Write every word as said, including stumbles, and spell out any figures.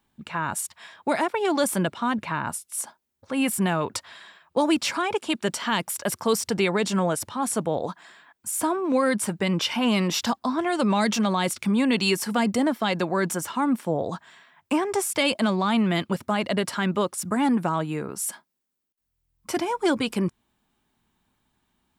podcast, wherever you listen to podcasts. Please note, while we try to keep the text as close to the original as possible, some words have been changed to honor the marginalized communities who've identified the words as harmful, and to stay in alignment with Bite at a Time Books' brand values. Today we'll be con-